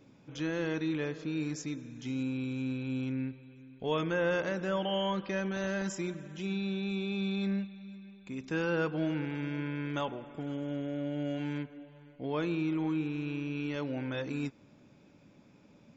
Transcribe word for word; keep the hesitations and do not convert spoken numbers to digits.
الفجار لفي سجين وما أدراك ما سجين كتاب مرقوم ويل يومئذ